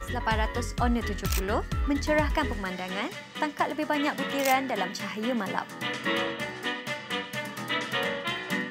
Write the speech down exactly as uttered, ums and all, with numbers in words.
lapan ratus Honor tujuh puluh mencerahkan pemandangan, tangkap lebih banyak butiran dalam cahaya malam.